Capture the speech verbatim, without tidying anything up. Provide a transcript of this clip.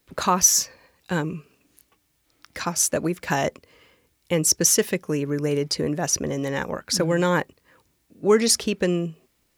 costs, um, costs that we've cut, and specifically related to investment in the network. So mm-hmm. we're not, we're just keeping